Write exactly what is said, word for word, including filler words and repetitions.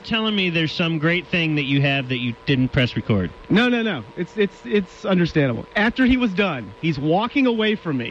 Telling me there's some great thing that you have that you didn't press record. No, no, no. It's it's it's understandable. After he was done, he's walking away from me.